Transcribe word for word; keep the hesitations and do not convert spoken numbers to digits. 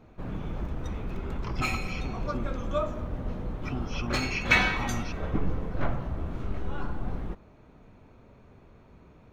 Consolation comes.